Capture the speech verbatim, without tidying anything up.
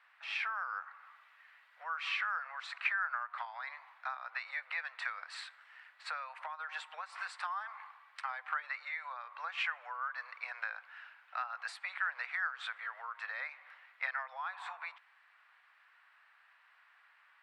Sure. We're sure and we're secure in our calling uh, that you've given to us. So, Father, just bless this time. I pray that you uh, bless your word and, and the, uh, the speaker and the hearers of your word today, and our lives will be